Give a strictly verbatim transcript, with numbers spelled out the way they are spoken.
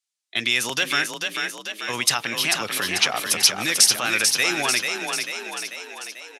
N D A is a little different. A little different. Obi Toppin can't look for a new job. It's up to Knicks to find out if they want to.